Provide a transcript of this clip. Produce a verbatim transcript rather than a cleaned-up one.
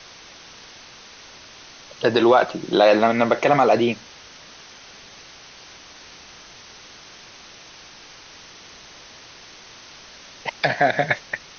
ده دلوقتي، لا لا، انا بتكلم على القديم.